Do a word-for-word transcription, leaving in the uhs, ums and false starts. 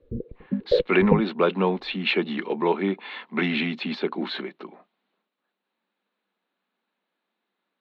Splynuli z blednoucí šedí oblohy, blížící se k úsvitu.